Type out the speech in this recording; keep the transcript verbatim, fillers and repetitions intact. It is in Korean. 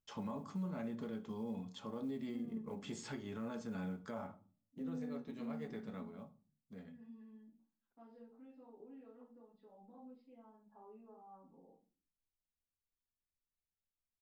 저만큼은 아니더라도 저런 일이 뭐 음, 비슷하게 일어나진 않을까 이런 생각도 좀 하게 음, 되더라고요. 네. 음, 맞아요. 그래서 올 여름도 엄청 어마무시한 더위와 뭐